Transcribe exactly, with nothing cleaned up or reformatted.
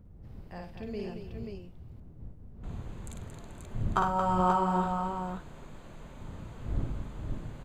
After me. After me. Ah.